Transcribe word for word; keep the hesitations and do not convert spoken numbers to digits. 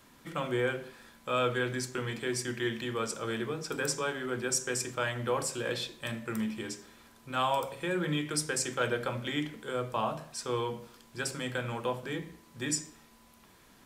from where uh, where this Prometheus utility was available. So that's why we were just specifying dot slash and Prometheus. Now here we need to specify the complete uh, path. So just make a note of the, this.